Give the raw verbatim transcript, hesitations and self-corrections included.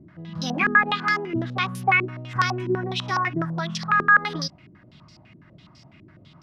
کنار هم نشستن، خندون و شاد و خوشحالی.